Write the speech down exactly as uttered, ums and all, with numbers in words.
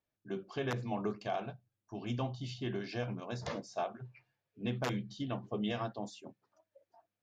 Le prélèvement local, pour identifier le germe responsable, n'est pas utile en première intention.